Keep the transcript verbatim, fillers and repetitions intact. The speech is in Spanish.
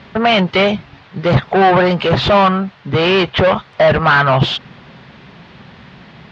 Finalmente descubren que son, de hecho, hermanos.